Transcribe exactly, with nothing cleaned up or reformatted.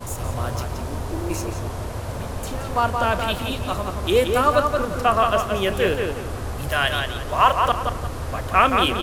सामाजिकविषये मिथ्यावार्ताभिः अहम् एतावत् क्रुद्धः अस्मि यत् इदानीं वार्तां पठामि।